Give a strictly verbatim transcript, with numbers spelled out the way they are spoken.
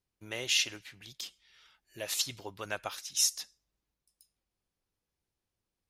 Mais, chez le public, la fibre bonapartiste.